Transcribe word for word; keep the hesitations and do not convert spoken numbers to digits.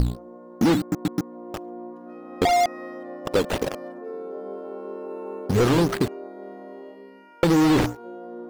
Вернул